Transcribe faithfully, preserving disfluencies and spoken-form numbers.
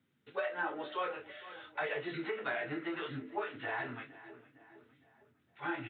Well, now, well, so I, I, I didn't think about it. I didn't think it was important to have my Brian